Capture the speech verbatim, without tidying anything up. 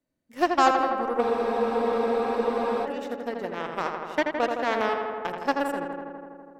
गुरुः जनाः षट् वर्षाणाम् अधः सन्ति।